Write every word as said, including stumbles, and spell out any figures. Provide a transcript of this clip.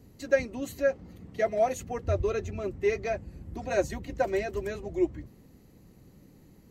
Da indústria, que é a maior exportadora de manteiga do Brasil, que também é do mesmo grupo.